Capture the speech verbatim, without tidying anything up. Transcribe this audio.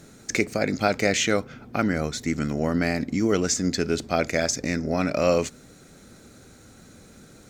Kick Fighting Podcast Show. I'm your host, Stephen the War Man. You are listening to this podcast in one of